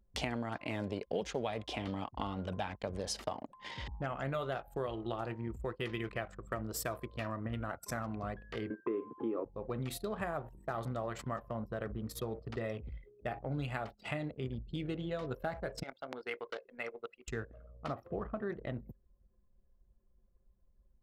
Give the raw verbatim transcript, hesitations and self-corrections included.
camera and the ultra wide camera on the back of this phone. Now, I know that for a lot of you, four K video capture from the selfie camera may not sound like a big deal, but when you still have one thousand dollar smartphones that are being sold today that only have ten eighty p video, the fact that Samsung was able to enable the feature on a four hundred